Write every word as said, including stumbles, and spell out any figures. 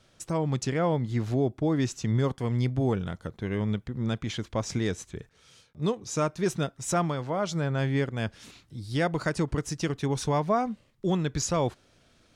стало материалом его повести «Мертвым не больно», которую он напишет впоследствии. Ну, соответственно, самое важное, наверное, я бы хотел процитировать его слова. Он написал